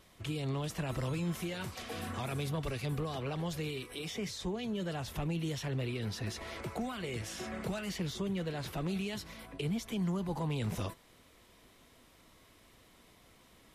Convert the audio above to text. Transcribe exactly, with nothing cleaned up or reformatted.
Aquí en nuestra provincia, ahora mismo, por ejemplo, hablamos de ese sueño de las familias almerienses. ¿Cuál es? ¿Cuál es el sueño de las familias en este nuevo comienzo?